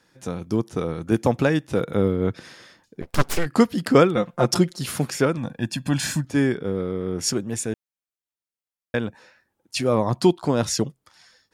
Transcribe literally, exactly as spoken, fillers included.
d'autres, euh, des templates, euh, quand tu copies-colles un truc qui fonctionne et tu peux le shooter euh, sur une messagerie, tu vas avoir un taux de conversion